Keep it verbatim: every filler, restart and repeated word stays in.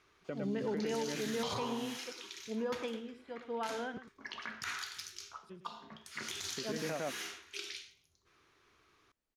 O meu, o, meu, o meu tem isso, o meu tem isso que eu tô há anos. Eu